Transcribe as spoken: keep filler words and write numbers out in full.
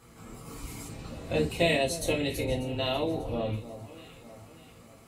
Okay, it's terminating in now. Um,